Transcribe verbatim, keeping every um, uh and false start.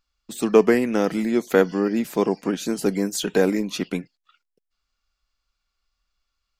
to Dubai in early February for operations against Italian shipping.